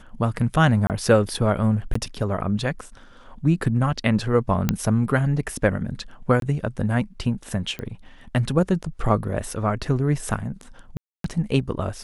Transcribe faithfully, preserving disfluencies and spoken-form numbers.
While confining ourselves to our own particular objects, we could not enter upon some grand experiment worthy of the nineteenth century, and whether the progress of artillery science would not enable us